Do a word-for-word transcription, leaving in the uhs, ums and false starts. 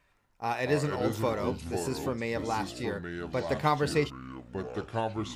Uh, it uh, is an it old is photo. An old this photo. is from May of this last year. May of but, last the conversation, year. but the conversation.